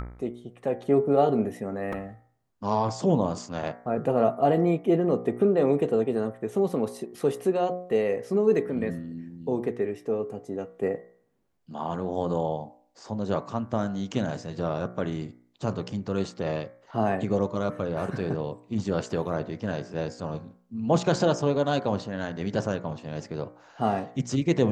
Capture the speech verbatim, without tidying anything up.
って聞いた記憶があるんですよね。ああ、そうなんですね。はい、だからあれに行けるのって訓練を受けただけじゃなくて、そもそもし素質があって、その上でうー訓練をん。受けてる人たちだって、なるほど。そんなじゃあ簡単にいけないですね。じゃあやっぱりちゃんと筋トレして、はい。日頃からやっぱりある程度維持はしておかないといけないですね。その、もしかしたらそれがないかもしれないんで、満たされるかもしれないですけど、はい。いつ行けても